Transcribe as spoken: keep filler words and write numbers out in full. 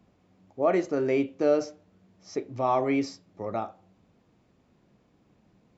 what is the latest Sigvaris product